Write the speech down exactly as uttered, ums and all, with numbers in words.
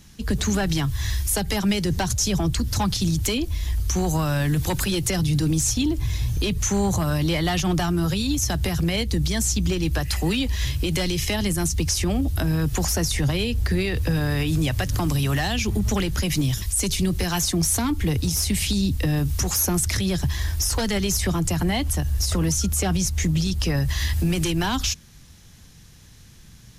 que tout va bien. Ça permet de partir en toute tranquillité pour euh, le propriétaire du domicile et pour euh, les, la gendarmerie, ça permet de bien cibler les patrouilles et d'aller faire les inspections euh, pour s'assurer qu'il euh, n'y a pas de cambriolage ou pour les prévenir. C'est une opération simple, il suffit euh, pour s'inscrire soit d'aller sur Internet, sur le site service public euh, Mes Démarches,